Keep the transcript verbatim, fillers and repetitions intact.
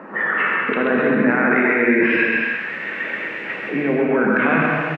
But I think that is, you know, when we're in conflict,